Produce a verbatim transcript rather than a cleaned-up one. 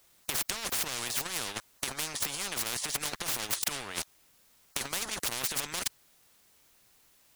If dark flow is real, it means the universe is not the whole story. It may be part of a much